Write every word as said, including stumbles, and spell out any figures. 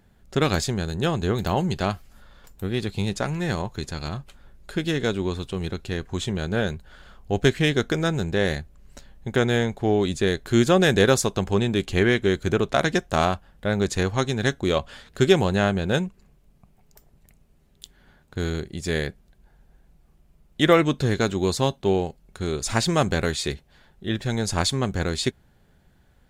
들어가시면은요 내용이 나옵니다. 여기 이제 굉장히 작네요. 글자가 크게 해가지고서 좀 이렇게 보시면은 오펙 회의가 끝났는데, 그러니까는 그 이제 그 전에 내렸었던 본인들 계획을 그대로 따르겠다라는 걸 재확인을 했고요. 그게 뭐냐 하면은 그 이제 일월부터 해가지고서 또 그 사십만 배럴씩 일평균 사십만 배럴씩